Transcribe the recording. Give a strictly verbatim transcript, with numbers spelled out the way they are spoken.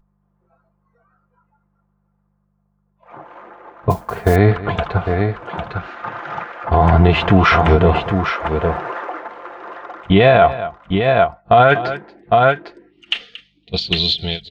Okay, Kletter, okay, Kletter. Oh, nicht du Schwöder, nicht du Schwöder. Yeah, yeah, halt, halt. Das ist es mir jetzt.